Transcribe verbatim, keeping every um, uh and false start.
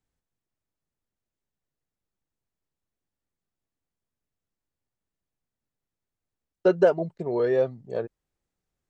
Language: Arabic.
تصدق ممكن، وهي يعني